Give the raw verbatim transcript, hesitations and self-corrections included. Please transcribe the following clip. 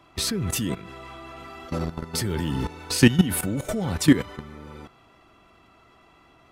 圣境，这里是一幅画卷，